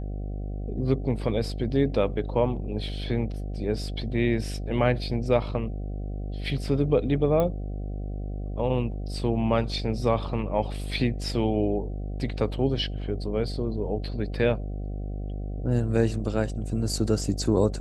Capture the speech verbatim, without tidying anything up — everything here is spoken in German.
Lücken von S P D da bekommen. Und ich finde, die S P D ist in manchen Sachen viel zu liber- liberal und zu manchen Sachen auch viel zu diktatorisch geführt, so weißt du, so autoritär. In welchen Bereichen findest du, dass sie zu